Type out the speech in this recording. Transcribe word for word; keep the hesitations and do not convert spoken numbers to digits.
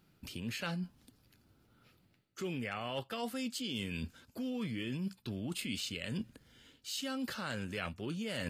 庭山。众鸟高飞尽，孤云独去闲。相看两不厌，